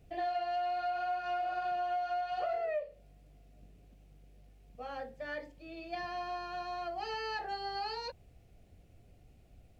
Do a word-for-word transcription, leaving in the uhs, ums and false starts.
Пацарські